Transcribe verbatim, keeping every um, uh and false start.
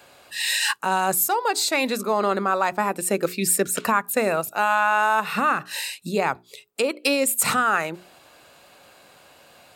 Uh, so much change is going on in my life. I had to take a few sips of cocktails. Uh-huh. Yeah, it is time